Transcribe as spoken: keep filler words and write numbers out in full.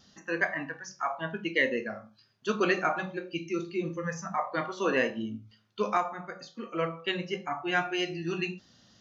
इस तरह का इंटरफेस आपको यहाँ पर दिखाई देगा। जो कॉलेज आपने फिलअप की थी उसकी इंफॉर्मेशन आपको यहाँ पर शो हो जाएगी। तो आप यहाँ पर स्कूल अलॉट के नीचे आपको यहाँ पे जो लिंक